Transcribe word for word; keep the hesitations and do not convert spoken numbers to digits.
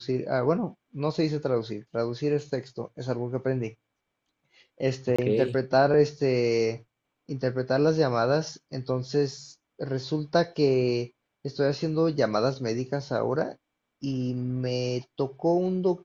traducir, ah, bueno, no se dice traducir, traducir es texto, es algo que aprendí. Este, Ok. interpretar, este, interpretar las llamadas, entonces resulta que estoy haciendo llamadas médicas ahora y me tocó un doctor